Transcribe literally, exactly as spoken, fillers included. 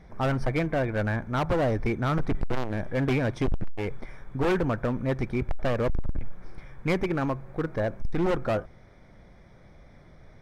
அதன் செகண்ட் டார்கெட்டான நாற்பதாயிரத்தி நானூற்றி பதினொன்று ரெண்டையும் அச்சீவ் பண்ணிச்சு. கோல்டு மட்டும் நேற்றுக்கு பத்தாயிரம் ரூபாய். நேற்றுக்கு நம்ம கொடுத்த சில்வர் கால்